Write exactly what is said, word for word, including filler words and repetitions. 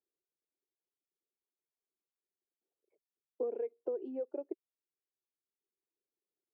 Correcto, y yo creo que